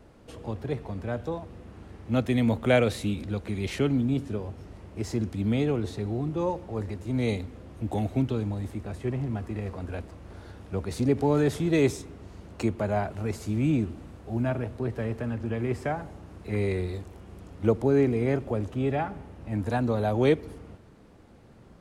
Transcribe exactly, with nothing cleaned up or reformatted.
o tres contratos. No tenemos claro si lo que leyó el ministro es el primero, el segundo o el que tiene un conjunto de modificaciones en materia de contrato. Lo que sí le puedo decir es que para recibir una respuesta de esta naturaleza eh, lo puede leer cualquiera entrando a la web